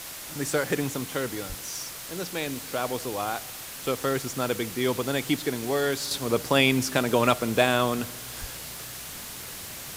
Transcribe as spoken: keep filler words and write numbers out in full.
and they start hitting some turbulence. And this man travels a lot, so at first it's not a big deal, but then it keeps getting worse, where the plane's kind of going up and down.